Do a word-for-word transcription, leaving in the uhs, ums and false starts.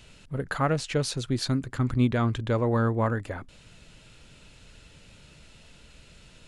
But it caught us just as we sent the company down to Delaware Water Gap.